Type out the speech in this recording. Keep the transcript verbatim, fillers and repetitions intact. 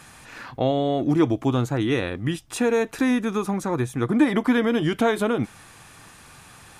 어, 우리가 못 보던 사이에 미첼의 트레이드도 성사가 됐습니다. 근데 이렇게 되면은 유타에서는